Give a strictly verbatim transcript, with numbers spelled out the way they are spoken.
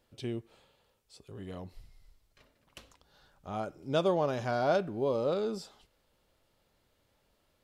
too. So there we go. Uh, another one I had was